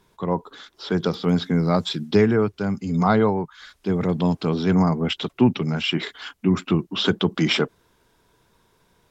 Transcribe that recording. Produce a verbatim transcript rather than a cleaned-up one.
крок Света Slovenske organizácie delí o tém i majú tie vrodnote oziroma v štatutu našich društv se to píše.